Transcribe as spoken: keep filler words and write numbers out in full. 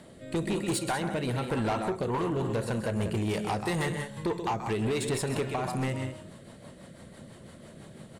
क्योंकि इस टाइम पर यहाँ पर लाखों करोड़ों लोग दर्शन करने के लिए आते हैं। तो आप रेलवे स्टेशन के पास में